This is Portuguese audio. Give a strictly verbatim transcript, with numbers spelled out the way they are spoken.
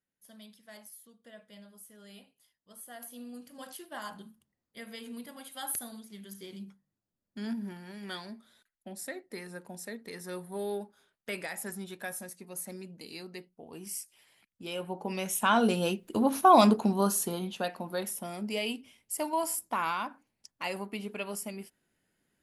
também que vale super a pena você ler. Você tá, assim, muito motivado. Eu vejo muita motivação nos livros dele. Uhum, não, com certeza, com certeza. Eu vou pegar essas indicações que você me deu depois. E aí eu vou começar a ler. Aí eu vou falando com você, a gente vai conversando. E aí, se eu gostar, aí eu vou pedir pra você me